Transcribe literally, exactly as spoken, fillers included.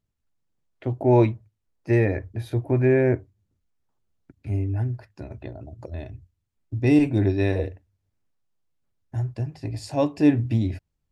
とこ行って、で、そこで、えー、何食ったんだっけな、なんかね、ベーグルで、なんて、なんて言うんだっけ、サルテルビーフ。